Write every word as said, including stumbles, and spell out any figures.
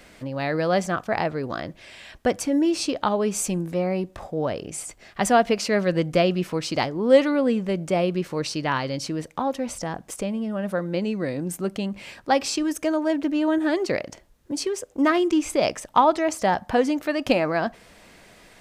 Anyway, I realized not for everyone. But to me, she always seemed very poised. I saw a picture of her the day before she died, literally the day before she died. And she was all dressed up, standing in one of her many rooms, looking like she was going to live to be one hundred. I mean, she was ninety-six, all dressed up, posing for the camera.